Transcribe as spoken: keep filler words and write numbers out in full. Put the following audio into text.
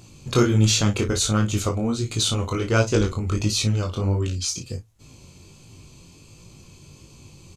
Ito riunisce anche personaggi famosi che sono collegati alle competizioni automobilistiche.